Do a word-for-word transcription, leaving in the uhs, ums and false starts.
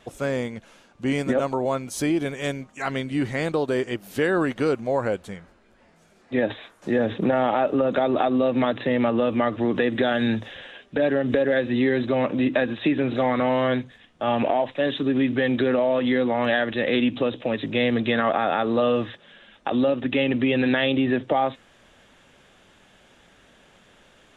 thing being the yep. number one seed. And, and, I mean, you handled a, a very good Moorhead team. Yes, yes. No, I, look, I, I love my team. I love my group. They've gotten better and better as the years going, as the season's gone on. Um, offensively, we've been good all year long, averaging eighty plus points a game. Again, I, I love, I love the game to be in the nineties if possible.